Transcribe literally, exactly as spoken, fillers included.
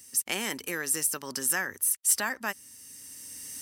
and irresistible desserts. Start by